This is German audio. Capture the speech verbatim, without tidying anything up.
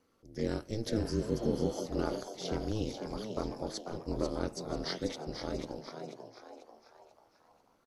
Der intensive Geruch nach Chemie macht beim Auspacken bereits einen schlechten Eindruck.